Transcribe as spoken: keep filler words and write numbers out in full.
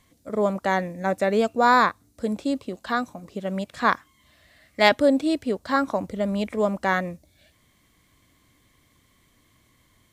รวมกันเราจะเรียกว่าพื้นที่ผิวข้างของพีระมิดค่ะและพื้นที่ผิวข้างของพีระมิดรวมกัน